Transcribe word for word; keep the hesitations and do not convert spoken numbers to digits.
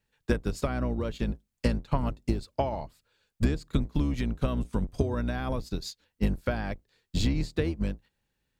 that the Sino-Russian entente is off. This conclusion comes from poor analysis. In fact, Xi's statement